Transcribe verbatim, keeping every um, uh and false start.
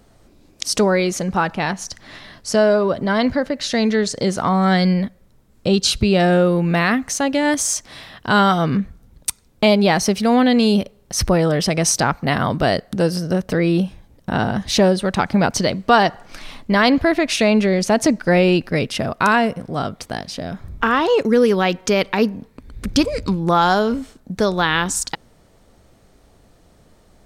stories and podcast. So Nine Perfect Strangers is on H B O Max, I guess. Um, and yeah, so if you don't want any spoilers, I guess stop now. But those are the three uh, shows we're talking about today. But Nine Perfect Strangers, that's a great, great show. I loved that show. I really liked it. I didn't love the last